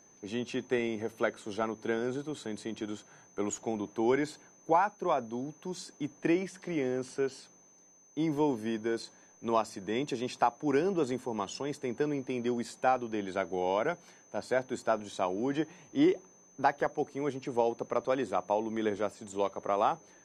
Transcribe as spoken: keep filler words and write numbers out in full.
A gente tem reflexos já no trânsito, sendo sentidos pelos condutores, quatro adultos e três crianças envolvidas no acidente. A gente está apurando as informações, tentando entender o estado deles agora, tá certo? O estado de saúde, e daqui a pouquinho a gente volta para atualizar. Paulo Miller já se desloca para lá.